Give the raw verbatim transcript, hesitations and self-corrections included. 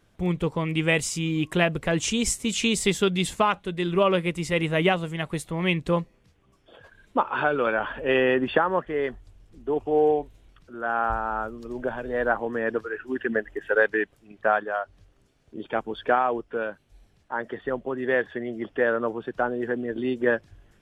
appunto con diversi club calcistici. Sei soddisfatto del ruolo che ti sei ritagliato fino a questo momento? Ma allora, eh, diciamo che dopo la lunga carriera come head of recruitment, che sarebbe in Italia il capo scout, anche se è un po' diverso in Inghilterra, dopo sette anni di Premier League